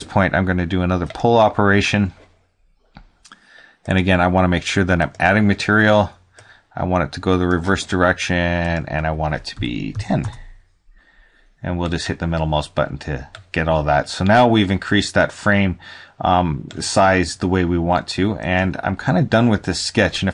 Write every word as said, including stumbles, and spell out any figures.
point, I'm going to do another pull operation. And again, I want to make sure that I'm adding material. I want it to go the reverse direction, and I want it to be ten. And we'll just hit the middle mouse button to get all that. So now we've increased that frame um, size the way we want to, and I'm kind of done with this sketch. And if